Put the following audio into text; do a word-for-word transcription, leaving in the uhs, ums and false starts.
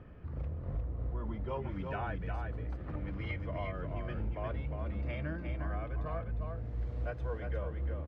where we go when we die, basically. When we leave our human body container, our avatar, that's where we go.